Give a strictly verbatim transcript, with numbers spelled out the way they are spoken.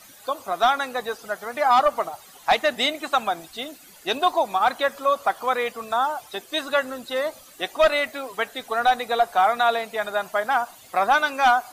ప్రధానంగా చేస్తున్నటువంటి ఆరోపణ. అయితే దీనికి సంబంధించి ఎందుకు మార్కెట్లో తక్కువ రేటు ఉన్నా ఛత్తీస్గఢ్ నుంచే ఎక్కువ రేటు పెట్టి కొనడానికి గల కారణాలేంటి అనే దానిపైన ప్రధానంగా